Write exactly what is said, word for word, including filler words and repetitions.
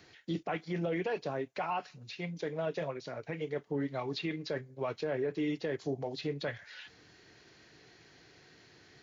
而第二類咧就係家庭簽證啦，即係我哋成日聽見嘅配偶簽證或者係一啲即係父母簽證。